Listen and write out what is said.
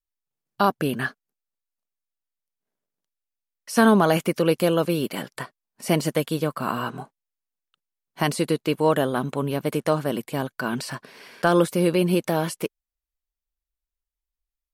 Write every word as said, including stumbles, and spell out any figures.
Apina. Sanomalehti tuli kello viideltä. Sen se teki joka aamu. Hän sytytti vuodelampun ja veti tohvelit jalkaansa, tallusti hyvin hitaasti